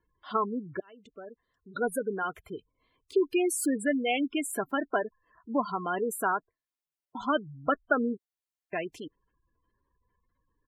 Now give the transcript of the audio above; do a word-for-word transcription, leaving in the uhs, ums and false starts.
हम गाइड पर गजबनाक थे क्योंकि स्विट्जरलैंड के सफर पर वो हमारे साथ बहुत बदतमीज आई थी।